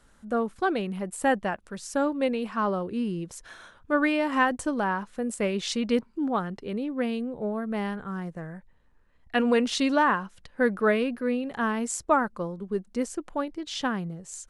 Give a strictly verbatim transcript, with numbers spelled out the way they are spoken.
Though Fleming had said that for so many Hallow Eves, Maria had to laugh and say she didn't want any ring or man either. And when she laughed, her gray-green eyes sparkled with disappointed shyness,